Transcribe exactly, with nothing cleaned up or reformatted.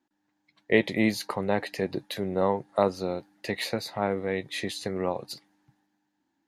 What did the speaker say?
It is connected to known as the Texas Highway System roads.